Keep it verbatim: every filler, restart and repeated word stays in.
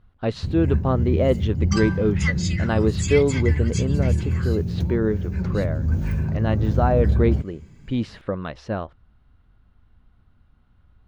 I stood upon the edge of the great ocean, and I was filled with an inarticulate spirit of prayer, and I desired greatly peace from myself.